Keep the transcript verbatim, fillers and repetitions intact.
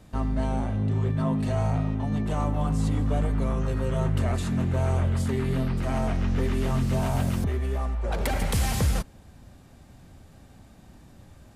I'm mad, do it no cap. Only got one, so you better go live it up. Cash in the bag, stadium packed. Baby, I'm bad, baby, I'm bad.